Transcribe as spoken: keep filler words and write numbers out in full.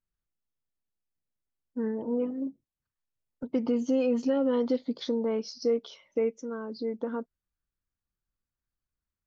Hmm, yani bir diziyi izle bence fikrin değişecek. Zeytin Ağacı'ydı. Hat